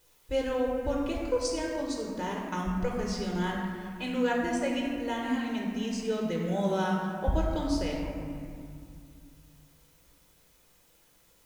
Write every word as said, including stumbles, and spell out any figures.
Pero, ¿por qué es crucial consultar a un profesional en lugar de seguir planes alimenticios de moda o por consejo?